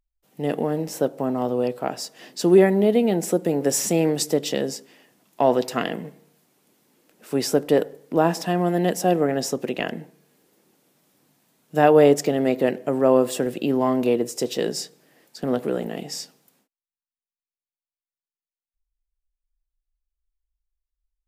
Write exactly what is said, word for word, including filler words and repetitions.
knit one, slip one all the way across. So we are knitting and slipping the same stitches all the time. If we slipped it last time on the knit side, we're going to slip it again. That way it's going to make a, a row of sort of elongated stitches. It's going to look really nice.